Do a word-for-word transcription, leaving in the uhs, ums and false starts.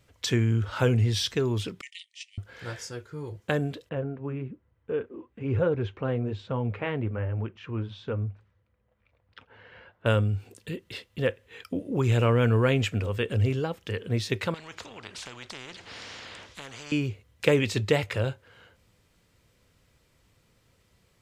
to hone his skills at production. That's so cool. And and we uh, he heard us playing this song Candyman, which was um, um, you know, we had our own arrangement of it, and he loved it, and he said, "Come and record it." So we did, and he gave it to Decca.